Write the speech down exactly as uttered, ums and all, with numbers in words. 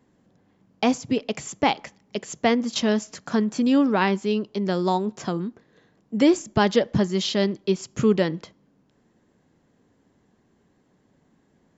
as we expect expenditures to continue rising in the long term, this budget position is prudent